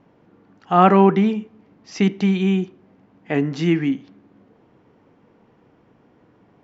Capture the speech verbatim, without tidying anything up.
R O D C T E and G V